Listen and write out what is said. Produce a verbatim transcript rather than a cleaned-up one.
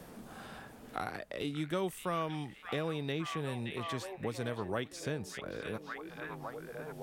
Uh, you go from Alien Nation, and it just wasn't ever right since. Uh,